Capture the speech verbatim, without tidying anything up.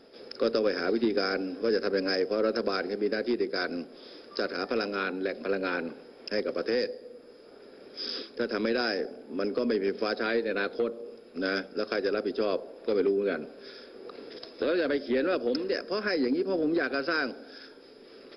ก็ต้องไปหาวิธีการว่าจะทำยังไงเพราะรัฐบาลก็มีหน้าที่ในการจัดหาพลังงานแหล่งพลังงานให้กับประเทศถ้าทำไม่ได้มันก็ไม่มีไฟฟ้าใช้ในอนาคตนะแล้วใครจะรับผิดชอบก็ไม่รู้เหมือนกันแต่ก็อย่าไปเขียนว่าผมเนี่ยเพราะให้อย่างนี้เพราะผมอยากจะสร้าง